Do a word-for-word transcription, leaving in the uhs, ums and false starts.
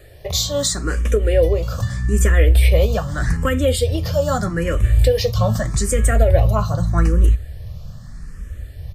吃什么都没有胃口，一家人全阳了，关键是一颗药都没有。这个是糖粉，直接加到软化好的黄油里。